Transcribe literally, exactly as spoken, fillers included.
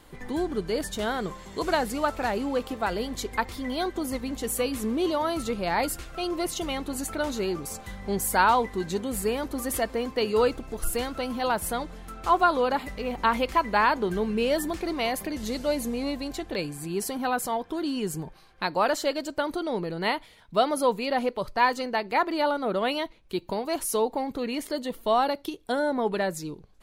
Em outubro deste ano, o Brasil atraiu o equivalente a quinhentos e vinte e seis milhões de reais em investimentos estrangeiros, um salto de duzentos e setenta e oito por cento em relação ao valor arrecadado no mesmo trimestre de dois mil e vinte e três, e isso em relação ao turismo. Agora chega de tanto número, né? Vamos ouvir a reportagem da Gabriela Noronha, que conversou com um turista de fora que ama o Brasil.